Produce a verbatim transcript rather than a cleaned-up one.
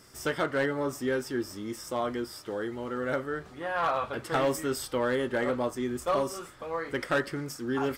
It's like how Dragon Ball Z has your Z Saga story mode or whatever. Yeah. It tells the story of Dragon Ball Z. This tells the, story. the cartoons relive